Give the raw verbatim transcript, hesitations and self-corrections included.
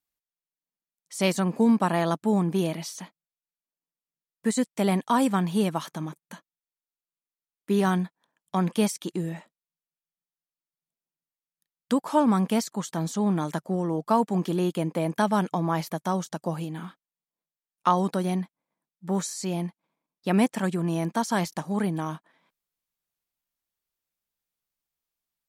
Seison kumpareilla puun vieressä. Pysyttelen aivan hievahtamatta. Pian on keskiyö. Tukholman keskustan suunnalta kuuluu kaupunkiliikenteen tavanomaista taustakohinaa. Autojen, bussien ja metrojunien tasaista hurinaa,